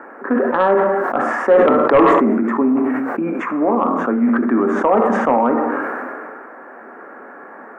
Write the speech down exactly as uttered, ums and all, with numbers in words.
Could add a set of ghosting between each one. So you could do a side to side,